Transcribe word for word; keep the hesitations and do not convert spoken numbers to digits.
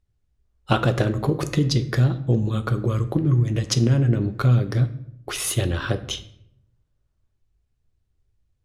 akatandika okutegyeka omu mwaka gwa rukumi rwenda kinaana na mukaaga kuhisya na hati.